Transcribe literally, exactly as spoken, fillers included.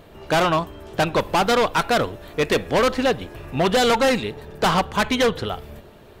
कारण तांको पादर आकार एते बड़ थिला जे मजा लगाइले ताहा फाटी जाउथला।